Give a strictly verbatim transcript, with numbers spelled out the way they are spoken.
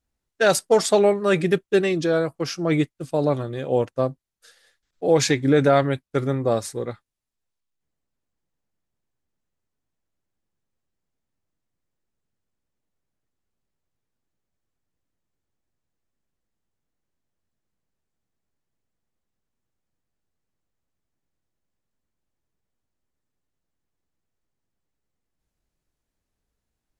Ya spor salonuna gidip deneyince yani hoşuma gitti falan hani ortam. O şekilde devam ettirdim daha sonra.